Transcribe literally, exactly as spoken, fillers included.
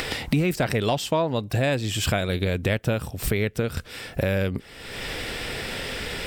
Die heeft daar geen last van, want hè, ze is waarschijnlijk uh, dertig of veertig. Um,